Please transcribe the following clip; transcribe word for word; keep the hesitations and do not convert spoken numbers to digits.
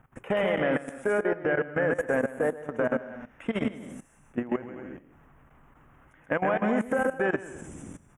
came and stood in their midst and said to them, "Peace be with you." And when he said this,